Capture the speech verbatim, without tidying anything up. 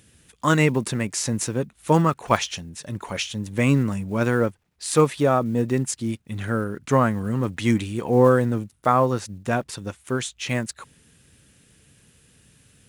Unable to make sense of it, Foma questions and questions vainly, whether of Sofia Medinsky in her drawing room of beauty or in the foulest depths of the first chance